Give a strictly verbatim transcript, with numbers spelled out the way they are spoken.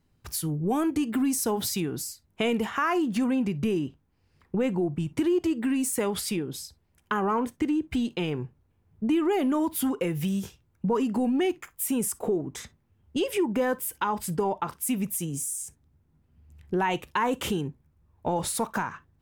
to one degree Celsius and high during the day wey go be three degrees Celsius around three p m The rain no too heavy, but e go make things cold if you get outdoor activities like hiking or soccer.